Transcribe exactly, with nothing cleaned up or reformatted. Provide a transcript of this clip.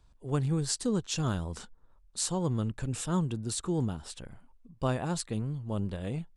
When he was still a child, Solomon confounded the schoolmaster by asking one day,